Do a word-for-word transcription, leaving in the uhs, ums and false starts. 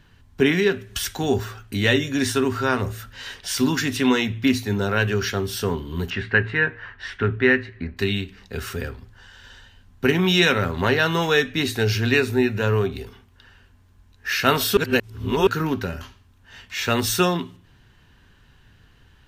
Привет, Псков, я Игорь Саруханов. Слушайте мои песни на радио Шансон на частоте сто пять и три эф эм. Премьера, моя новая песня «Железные дороги». Шансон, ну круто. Шансон